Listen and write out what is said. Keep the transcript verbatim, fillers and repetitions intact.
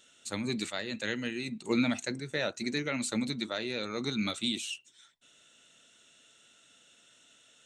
المساهمات الدفاعيه، انت ريال مدريد قلنا محتاج دفاع، تيجي ترجع للمساهمات الدفاعيه الراجل ما فيش.